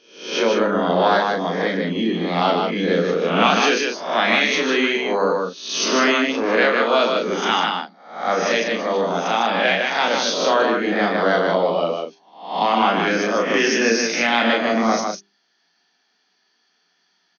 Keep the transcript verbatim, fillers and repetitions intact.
children or my wife or my family needed me, I would be there for them. Not just financially or strength or whatever it was, but it was time. I would take control of my time. And that kind of started me down the rabbit hole of online business or business. Can I make money myself?